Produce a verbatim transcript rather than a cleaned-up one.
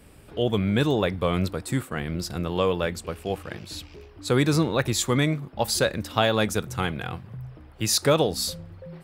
all the middle leg bones by two frames and the lower legs by four frames. So he doesn't look like he's swimming, offset entire legs at a time now. He scuttles.